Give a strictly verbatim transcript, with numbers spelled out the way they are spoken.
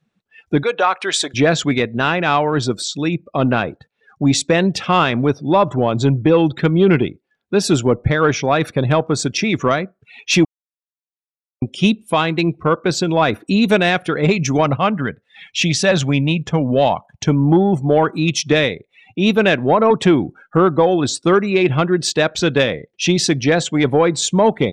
The Good Doctor suggests we get nine hours of sleep a night. We spend time with loved ones and build community. This is what parish life can help us achieve, right? She keep finding purpose in life, even after age one hundred. She says we need to walk, to move more each day. Even at one oh two, her goal is thirty-eight hundred steps a day. She suggests we avoid smoking.